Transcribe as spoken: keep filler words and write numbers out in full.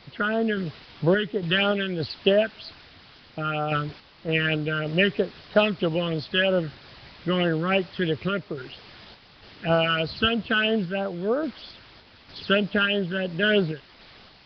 trying to break it down into steps uh, and uh, make it comfortable instead of going right to the clippers. Uh, sometimes that works, sometimes that doesn't.